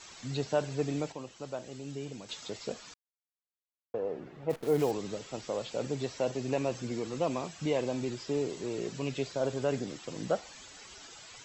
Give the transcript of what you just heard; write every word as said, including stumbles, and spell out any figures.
cesaret edebilme konusunda ben emin değilim açıkçası. Ee, hep öyle olur zaten savaşlarda. Cesaret edilemez gibi görünür ama bir yerden birisi e, bunu cesaret eder günün sonunda.